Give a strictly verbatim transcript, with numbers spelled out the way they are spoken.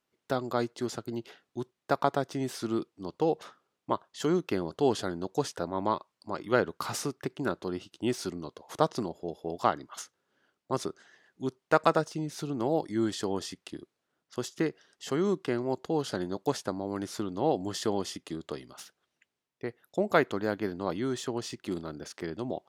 一旦外注先に売った形にするのと、まあ、所有権を当社に残したまま、まあ、いわゆる貸す的な取引にするのとふたつの方法があります。まず、売った形にするのを有償支給、そして所有権を当社に残したままにするのを無償支給と言います。で、今回取り上げるのは有償支給なんですけれども、